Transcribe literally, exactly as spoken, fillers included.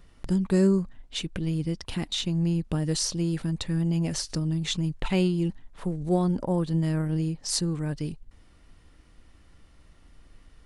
"Don't go," she pleaded, catching me by the sleeve and turning astonishingly pale for one ordinarily so ruddy.